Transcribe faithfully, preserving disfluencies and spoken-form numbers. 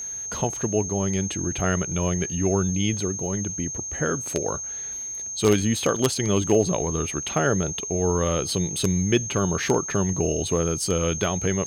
comfortable going into retirement knowing that your needs are going to be prepared for. So as you start listing those goals out, whether it's retirement or uh, some some midterm or short-term goals, whether it's a down payment